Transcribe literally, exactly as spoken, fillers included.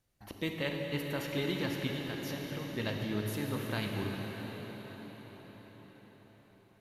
Peter estas kleriga spirita centro de la diocezo Freiburg.